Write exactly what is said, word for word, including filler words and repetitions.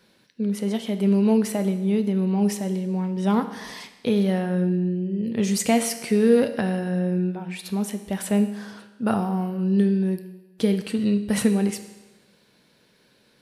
Donc, c'est-à-dire qu'il y a des moments où ça allait mieux, des moments où ça allait moins bien. Et euh, jusqu'à ce que euh, ben justement cette personne ben, ne me calcule, passez-moi l'expression,